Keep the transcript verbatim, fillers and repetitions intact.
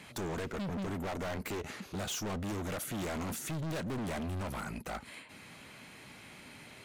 attore per quanto riguarda anche la sua biografia, no? Figlia degli anni novanta.